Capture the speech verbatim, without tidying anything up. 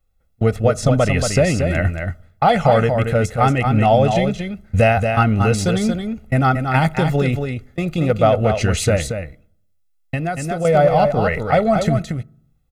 with what, with somebody, what somebody is saying, is saying in, there. in there. I heart, I heart it because, because I'm acknowledging, acknowledging that, that I'm listening, listening and I'm, and I'm actively, actively thinking, thinking about, about what you're, what you're saying. saying. And that's, and the, that's way the way I operate. I operate. I want, I want to... to